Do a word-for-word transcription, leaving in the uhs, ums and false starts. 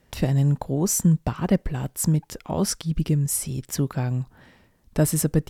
für einen großen Badeplatz mit ausgiebigem Seezugang. Das ist aber